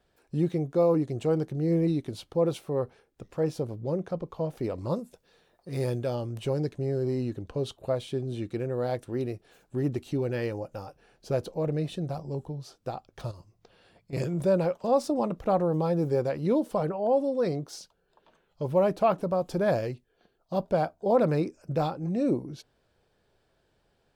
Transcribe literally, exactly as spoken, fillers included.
You can go, you can join the community, you can support us for the price of one cup of coffee a month, and um, join the community. You can post questions, you can interact, read, read the Q and A and whatnot. So that's automation dot locals dot com. And then I also want to put out a reminder there that you'll find all the links of what I talked about today up at automate dot news.